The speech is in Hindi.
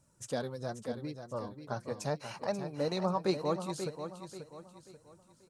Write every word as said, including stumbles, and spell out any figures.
इसके बारे में जानकारी भी काफी अच्छा है। एंड मैंने वहां पे एक और चीज